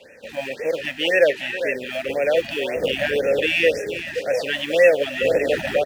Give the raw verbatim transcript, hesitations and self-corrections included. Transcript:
con Jorge Piedra, que, que lo armó el auto, y, y Gaby Rodríguez hace un año y medio cuando